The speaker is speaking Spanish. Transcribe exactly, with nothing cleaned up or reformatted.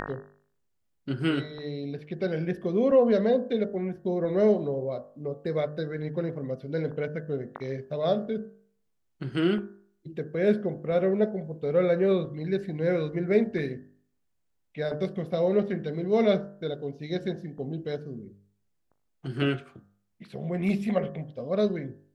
Uh-huh. Y les quitan el disco duro, obviamente, y le ponen un disco duro nuevo, no, va, no te va a venir con la información de la empresa que, que estaba antes. Uh-huh. Y te puedes comprar una computadora del año dos mil diecinueve, dos mil veinte, que antes costaba unos treinta mil bolas, te la consigues en cinco mil pesos, güey. Uh-huh. Y son buenísimas las computadoras, güey.